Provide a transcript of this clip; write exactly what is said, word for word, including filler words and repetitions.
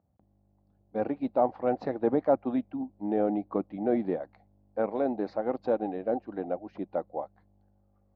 Berrikitan Frantziak debekatu ditu neonikotinoideak, erleen desagertzearen erantzule nagusietakoak.